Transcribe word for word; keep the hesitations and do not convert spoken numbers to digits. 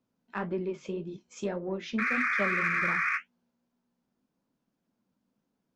Ha delle sedi sia a Washington che a Londra.